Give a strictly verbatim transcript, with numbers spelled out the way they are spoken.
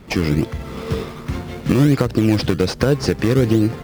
чужину. Но никак не может ее достать за первый день.